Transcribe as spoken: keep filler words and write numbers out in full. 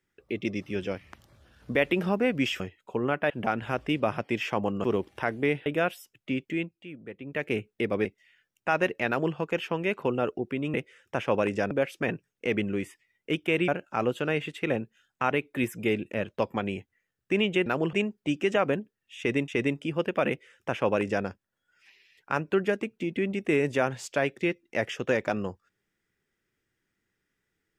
এটি দ্বিতীয় জয়। ব্যাটিং হবে বিস্ময়। খুলনাটায় ডানহাতি বাহাতির সমন্বয় থাকবে টাইগার্স। টি টোয়েন্টি ব্যাটিংটাকে এভাবে তাদের এনামুল হকের সঙ্গে খুলনার ওপেনিংয়ে তা সবারই জানা ব্যাটসম্যান এভিন লুইস। এই ক্যারিয়ার আলোচনায় এসেছিলেন আরেক ক্রিস গেইল এর তকমা নিয়ে। তিনি যে এনামুল দিন টিকে যাবেন সেদিন সেদিন কি হতে পারে তা সবারই জানা। আন্তর্জাতিক টি টোয়েন্টিতে যার স্ট্রাইক রেট একশত একান্ন,